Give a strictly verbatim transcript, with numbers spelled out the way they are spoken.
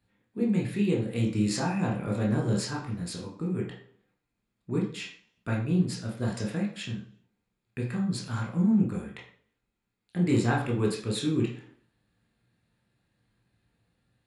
We may feel a desire of another's happiness or good, which, by means of that affection, becomes our own good, and is afterwards pursued